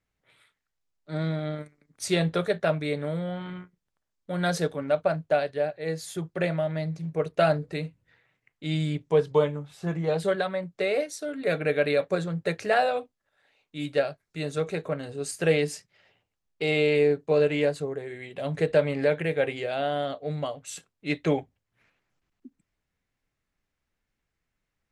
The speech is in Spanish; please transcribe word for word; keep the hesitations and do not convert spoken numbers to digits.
Mm, siento que también un, una segunda pantalla es supremamente importante. Y pues bueno, sería solamente eso, le agregaría pues un teclado y ya, pienso que con esos tres eh, podría sobrevivir, aunque también le agregaría un mouse. ¿Y tú?